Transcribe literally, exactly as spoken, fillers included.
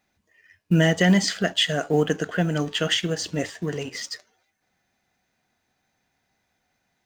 Mayor Dennis Fletcher ordered the criminal Joshua Smith released.